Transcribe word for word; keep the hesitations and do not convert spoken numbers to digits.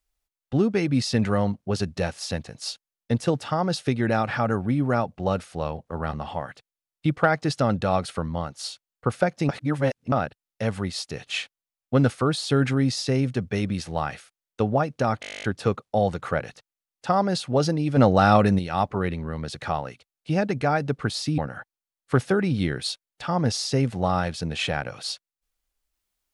Blue baby syndrome was a death sentence, until Thomas figured out how to reroute blood flow around the heart. He practiced on dogs for months, perfecting every stitch. When the first surgery saved a baby's life, the white doctor took all the credit. Thomas wasn't even allowed in the operating room as a colleague. He had to guide the procedure. For thirty years, Thomas saved lives in the shadows.